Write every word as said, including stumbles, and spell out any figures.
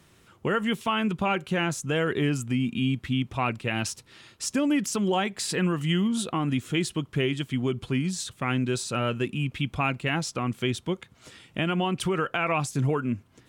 Wherever you find the podcast, there is the E P Podcast. Still need some likes and reviews on the Facebook page, if you would please. Find us, uh, the E P Podcast on Facebook. And I'm on Twitter, at Austin Horton.